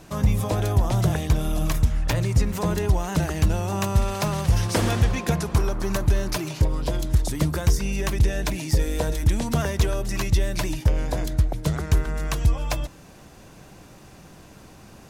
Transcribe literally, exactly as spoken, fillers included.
Money for the one I love, anything for the one I love. So my baby got to pull up in a Bentley, so you can see evidently. Say I did do my job diligently.